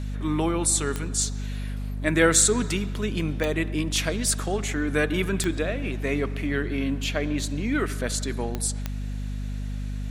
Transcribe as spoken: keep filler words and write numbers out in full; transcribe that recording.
loyal servants. And they are so deeply embedded in Chinese culture that even today they appear in Chinese New Year festivals